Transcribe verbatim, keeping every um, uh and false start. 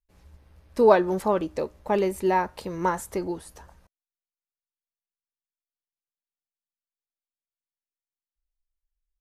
tu álbum favorito, ¿cuál es la que más te gusta?